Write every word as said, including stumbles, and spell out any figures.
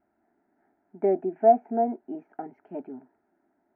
The divestment is on schedule.